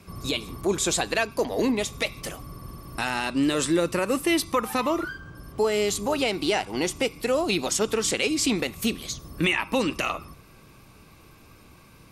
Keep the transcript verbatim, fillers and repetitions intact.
y el impulso saldrá como un espectro. Ah, ¿nos lo traduces, por favor? Pues voy a enviar un espectro y vosotros seréis invencibles. ¡Me apunto!